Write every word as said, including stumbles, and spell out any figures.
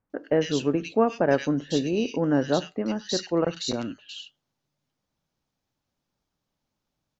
És obliqua per aconseguir unes òptimes circulacions.